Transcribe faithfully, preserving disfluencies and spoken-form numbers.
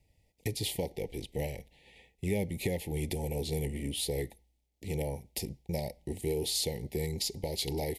it just fucked up his brand. You gotta be careful when you're doing those interviews, like, you know, to not reveal certain things about your life